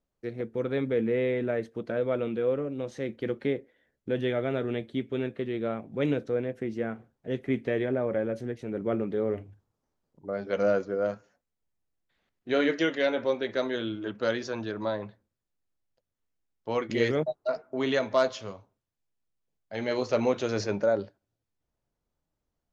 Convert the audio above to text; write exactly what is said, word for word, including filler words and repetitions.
P S G por Dembélé, la disputa del Balón de Oro, no sé, quiero que lo llegue a ganar un equipo en el que yo diga, bueno, esto beneficia el criterio a la hora de la selección del Balón de Oro. No, es verdad, es verdad. Yo, yo quiero que gane, ponte en cambio el, el Paris Saint-Germain. ¿Y Porque eso? está William Pacho. A mí me gusta mucho ese central.